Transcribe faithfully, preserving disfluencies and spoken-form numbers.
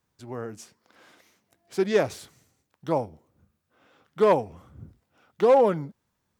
His words. He said, yes, go. Go. Go and